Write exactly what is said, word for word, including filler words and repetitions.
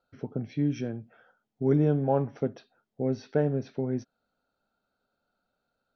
for confusion, William Mountfort was famous for his